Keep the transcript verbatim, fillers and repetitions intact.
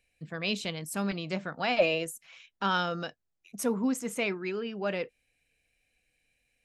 information in so many different ways. Um, so who's to say really what it